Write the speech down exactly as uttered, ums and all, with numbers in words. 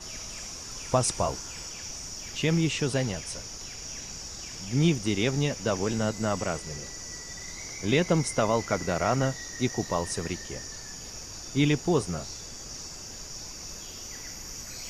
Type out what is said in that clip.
Поспал. Чем еще заняться? Дни в деревне довольно однообразными. Летом вставал когда рано и купался в реке. Или поздно.